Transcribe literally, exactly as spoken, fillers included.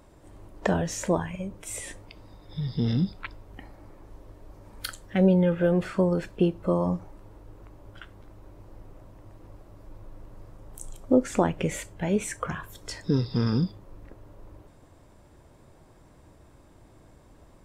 to our slides. Mm-hmm. I'm in a room full of people. Looks like a spacecraft. Mm-hmm.